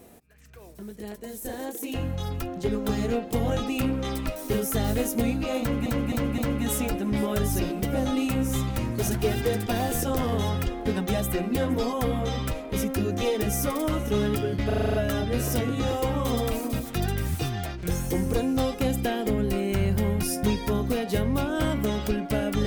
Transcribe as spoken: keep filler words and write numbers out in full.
No me trates así, yo me muero por ti. Tú lo sabes muy bien que, que, que, que sin tu amor soy infeliz. Cosa que te pasó, tú cambiaste mi amor. Y si tú tienes otro, el culpable soy yo. Comprendo que he estado lejos, muy poco he llamado culpable.